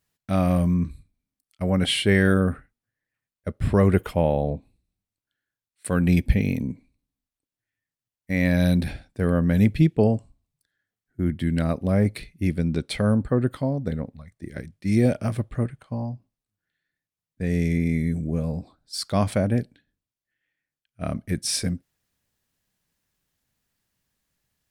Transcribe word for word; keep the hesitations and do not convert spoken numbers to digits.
um, I want to share a protocol for knee pain. And there are many people who do not like even the term protocol. They don't like the idea of a protocol. They will scoff at it. Um, it's sim-